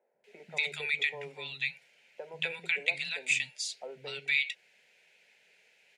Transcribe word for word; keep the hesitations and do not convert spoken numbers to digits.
We committed to holding democratic elections, albeit